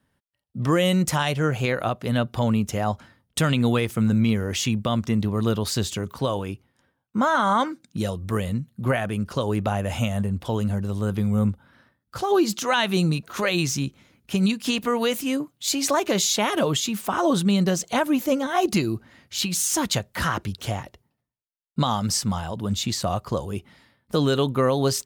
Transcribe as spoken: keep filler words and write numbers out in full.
Bryn tied her hair up in a ponytail. Turning away from the mirror, she bumped into her little sister, Chloe. "Mom," yelled Bryn, grabbing Chloe by the hand and pulling her to the living room. "Chloe's driving me crazy. Can you keep her with you? She's like a shadow. She follows me and does everything I do. She's such a copycat." Mom smiled when she saw Chloe. The little girl was